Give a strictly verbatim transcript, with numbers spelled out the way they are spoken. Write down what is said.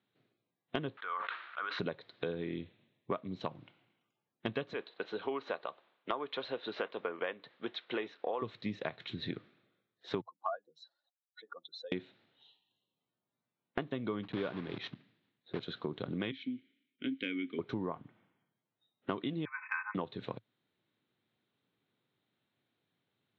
And at third, I will select a weapon sound. And that's it, that's the whole setup. Now we just have to set up a event which plays all of these actions here. So compile this, click on to save, and then go into your animation. So just go to animation, and there we go to run. Now in here we have notify.